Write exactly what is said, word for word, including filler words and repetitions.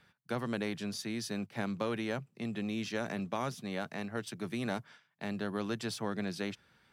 government agencies in Cambodia, Indonesia, and Bosnia and Herzegovina, and a religious organization.